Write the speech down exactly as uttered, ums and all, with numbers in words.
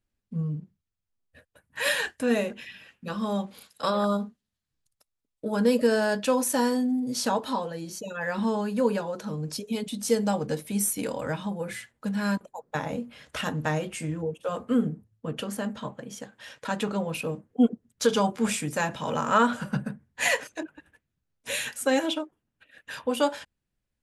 嗯，对，然后嗯。我那个周三小跑了一下，然后又腰疼。今天去见到我的 physio，然后我是跟他坦白坦白局，我说嗯，我周三跑了一下，他就跟我说嗯，这周不许再跑了啊。所以他说，我说